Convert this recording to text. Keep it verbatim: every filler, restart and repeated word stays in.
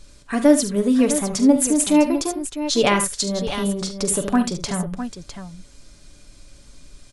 Are those really your sentiments, Mister Egerton? She asked in a pained, disappointed tone.